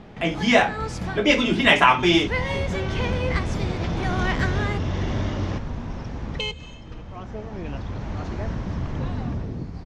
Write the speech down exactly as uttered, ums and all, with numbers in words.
ไอ้เหี้ยแล้วเมียกูอยู่ที่ไหนสามปี